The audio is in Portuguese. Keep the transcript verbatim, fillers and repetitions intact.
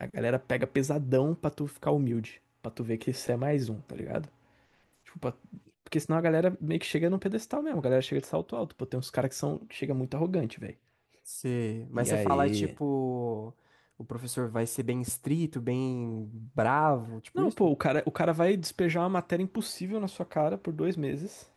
A galera pega pesadão pra tu ficar humilde. Pra tu ver que você é mais um, tá ligado? Tipo, pra- porque senão a galera meio que chega num pedestal mesmo. A galera chega de salto alto. Pô, tem uns caras que são... que chega muito arrogante, velho. Sei. Mas E você fala, aí... tipo, o professor vai ser bem estrito, bem bravo, tipo Não, isso? pô, o cara, o cara vai despejar uma matéria impossível na sua cara por dois meses.